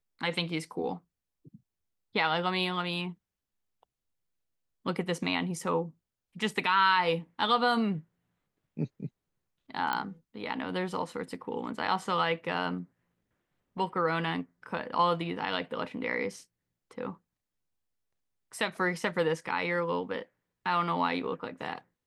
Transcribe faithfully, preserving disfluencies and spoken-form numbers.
I think he's cool. Yeah, like let me let me look at this man. He's so just the guy. I love him. um, but yeah, no, there's all sorts of cool ones. I also like um, Volcarona and all of these. I like the legendaries too. Except for except for this guy, you're a little bit. I don't know why you look like that.